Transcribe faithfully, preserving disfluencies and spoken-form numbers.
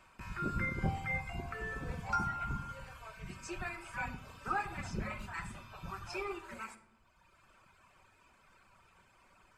一番線ドアが閉まります。ご注意ください。